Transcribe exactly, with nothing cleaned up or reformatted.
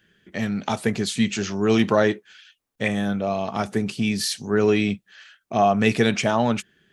And I think his future is really bright. And uh, I think he's really uh, making a challenge.